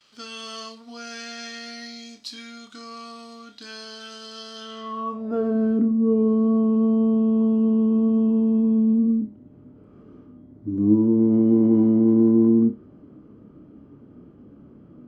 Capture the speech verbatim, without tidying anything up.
The way to go down that road, Lord.